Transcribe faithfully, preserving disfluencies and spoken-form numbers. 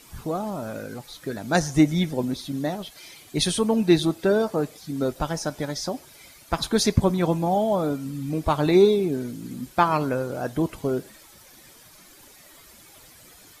fois euh, lorsque la masse des livres me submerge. Et ce sont donc des auteurs euh, qui me paraissent intéressants, parce que ces premiers romans euh, m'ont parlé, euh, parlent à d'autres